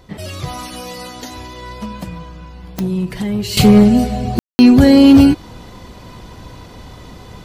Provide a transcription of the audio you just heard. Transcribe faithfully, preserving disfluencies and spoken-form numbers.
一开始以为你